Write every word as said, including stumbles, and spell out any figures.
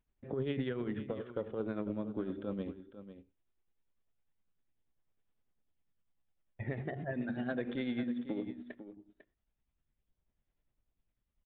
correria hoje para ficar fazendo alguma coisa também. também. Nada, que isso, pô.